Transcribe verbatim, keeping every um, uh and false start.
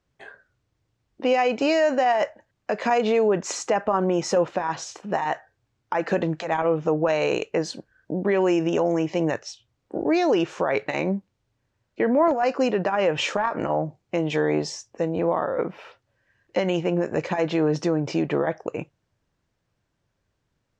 The idea that a kaiju would step on me so fast that I couldn't get out of the way is really the only thing that's really frightening. You're more likely to die of shrapnel injuries than you are of anything that the kaiju is doing to you directly.